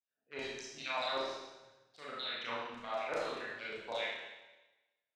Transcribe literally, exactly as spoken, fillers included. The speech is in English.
It's, you know, I was sort of like joking about it earlier, but it's like